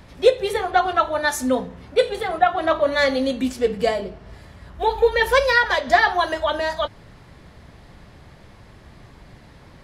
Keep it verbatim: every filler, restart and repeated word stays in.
Dipi sasa unataka kwenda kuona snow. Dipi sasa unataka kwenda kuona nini beach baby girl. Mmefanya madamu wame